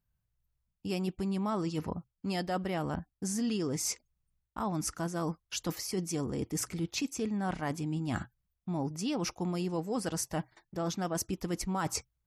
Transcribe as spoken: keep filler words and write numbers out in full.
Я не понимала его, не одобряла, злилась. А он сказал, что все делает исключительно ради меня. Мол, девушку моего возраста должна воспитывать мать,